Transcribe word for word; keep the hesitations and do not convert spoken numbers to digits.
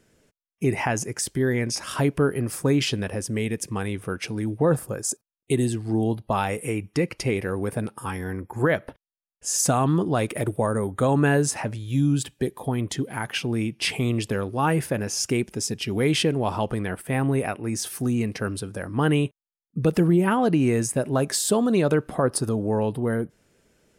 It has experienced hyperinflation that has made its money virtually worthless. It is ruled by a dictator with an iron grip. Some, like Eduardo Gomez, have used Bitcoin to actually change their life and escape the situation while helping their family at least flee in terms of their money. But the reality is that, like so many other parts of the world where